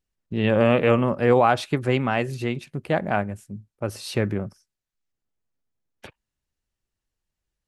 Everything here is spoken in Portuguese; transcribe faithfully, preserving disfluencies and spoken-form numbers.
E Eu, eu, não, eu acho que vem mais gente do que a Gaga, assim, pra assistir a Beyoncé.